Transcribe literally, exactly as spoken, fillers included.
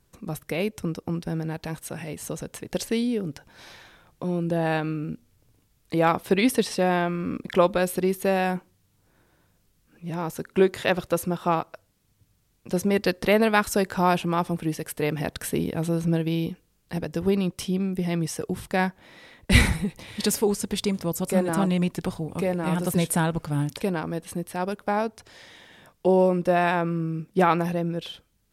was geht. Und, und wenn man dann denkt, so, hey, so soll es wieder sein. Und, und ähm, ja, für uns ist es, ähm, ich glaube, ein riesen ja, also Glück, einfach, dass man kann, dass wir den Trainerwechsel hatten, war am Anfang für uns extrem hart gewesen. Also, dass wir wie eben das Winning Team wie haben müssen aufgeben. Ist das von außen bestimmt worden? Genau. Das habe ich nicht mitbekommen. Genau, wir haben das, das nicht ist, selber gewählt. Genau, wir haben das nicht selber gewählt. Und ähm, ja, dann haben wir